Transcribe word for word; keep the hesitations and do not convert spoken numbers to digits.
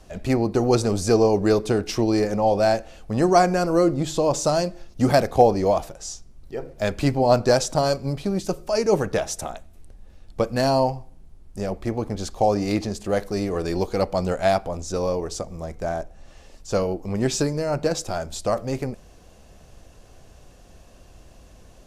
and people, there was no Zillow, Realtor, Trulia, and all that. When you're riding down the road, you saw a sign, you had to call the office. Yep. And people on desk time, and people used to fight over desk time. But now, you know, people can just call the agents directly, or they look it up on their app on Zillow or something like that. So when you're sitting there on desk time, start making